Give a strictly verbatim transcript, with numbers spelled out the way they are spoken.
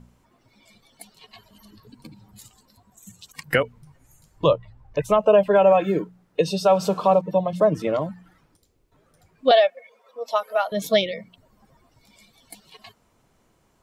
Go. Look, it's not that I forgot about you. It's just I was so caught up with all my friends, you know? Whatever. We'll talk about this later.